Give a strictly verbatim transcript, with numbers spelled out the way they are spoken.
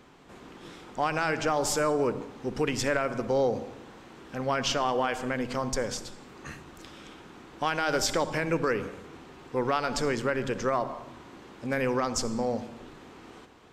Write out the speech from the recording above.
I know Joel Selwood will put his head over the ball and won't shy away from any contest. I know that Scott Pendlebury will run until he's ready to drop, and then he'll run some more.